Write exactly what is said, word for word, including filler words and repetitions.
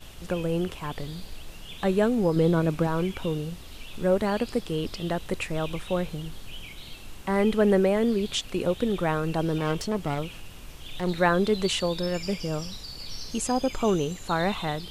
The Lane Cabin. A young woman on a brown pony rode out of the gate and up the trail before him. And when the man reached the open ground on the mountain above, and rounded the shoulder of the hill, he saw the pony, far ahead,